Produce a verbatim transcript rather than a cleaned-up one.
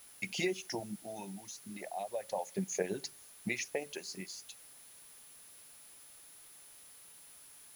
Die Kirchturmuhr wussten die Arbeiter auf dem Feld, wie spät es ist.